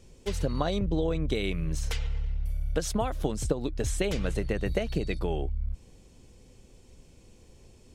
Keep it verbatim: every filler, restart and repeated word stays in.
to mind-blowing games. But smartphones still look the same as they did a decade ago.